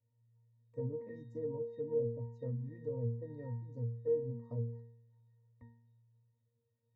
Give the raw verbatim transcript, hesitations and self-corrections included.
Sa localité est mentionnée à partir du dans la seigneurie d'Aspet et de Prades.